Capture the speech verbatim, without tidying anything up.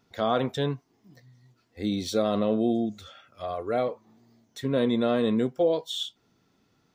Cardington. He's on old uh, Route two ninety-nine in Newports.